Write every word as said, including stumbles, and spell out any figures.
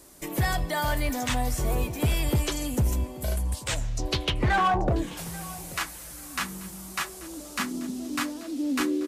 Top down in a Mercedes. No.